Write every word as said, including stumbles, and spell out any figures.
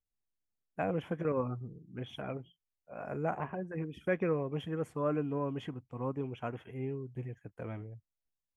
انا مش فاكر هو، مش عارف. آه، لا حاجه زي كده، مش فاكر هو مشي ليه، بس هو قال ان هو مشي بالتراضي ومش عارف ايه، والدنيا كانت تمام يعني.